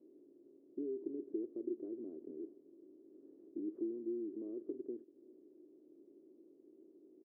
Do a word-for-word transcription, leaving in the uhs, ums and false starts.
E eu comecei a fabricar as máquinas. E fui um dos maiores fabricantes